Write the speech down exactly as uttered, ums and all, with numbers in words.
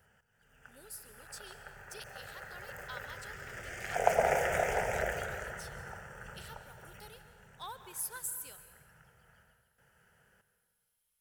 ମୁଁ ଶୁଣୁଛି ଯେ ଏହା ତଳେ ଆମାଜନ ଅପେକ୍ଷା ଅଧିକ ରହିଛି। ଏହା ପ୍ରକୃତରେ ଅବିଶ୍ୱାସ୍ୟ।